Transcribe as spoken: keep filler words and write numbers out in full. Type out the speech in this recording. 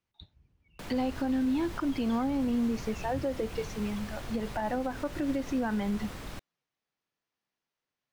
La economía continuó en índices altos de crecimiento y el paro bajó progresivamente.